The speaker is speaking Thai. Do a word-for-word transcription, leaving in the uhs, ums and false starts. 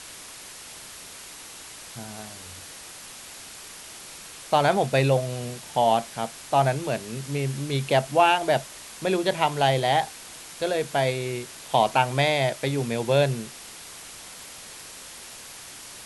ใช่ตอนนั้นผมไปลงคอร์สครับตอนนั้นเหมือนมีมีแก็ปว่างแบบไม่รู้จะทำอะไรแล้วก็เลยไปขอตังค์แม่ไปอยู่เมลเบิร์น